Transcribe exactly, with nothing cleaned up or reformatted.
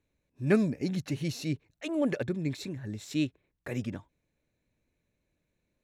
ꯅꯪꯅ ꯑꯩꯒꯤ ꯆꯍꯤꯁꯤ ꯑꯩꯉꯣꯟꯗ ꯑꯗꯨꯝ ꯅꯤꯡꯁꯤꯡꯍꯜꯂꯤꯁꯤ ꯀꯔꯤꯒꯤꯅꯣ?